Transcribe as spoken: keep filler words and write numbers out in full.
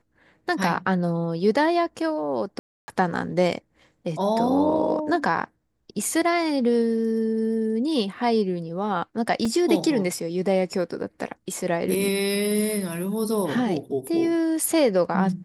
なんか、はい。あの、ユダヤ教徒の方なんで、えっと、なんおー。か、イスラエルに入るには、なんか移住でほうほきるんですよ、ユダヤ教徒だったら、イスラエう。ルに。えー、なるほど。はい。っほうほうていほう制度があっう。